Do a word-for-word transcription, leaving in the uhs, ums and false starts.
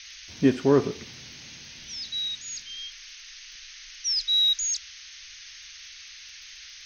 It's worth it.